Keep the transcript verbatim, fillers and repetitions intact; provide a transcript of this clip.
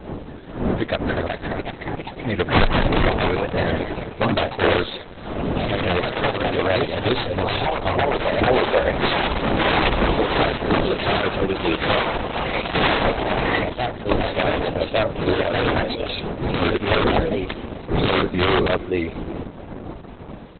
pick up trash, need to pick up with and run back there. And you're right, and this is all of our all of our review of the